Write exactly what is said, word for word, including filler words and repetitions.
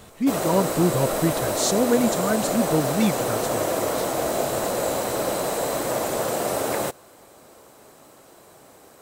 He'd gone through the pretense so many times he believed that's what it was.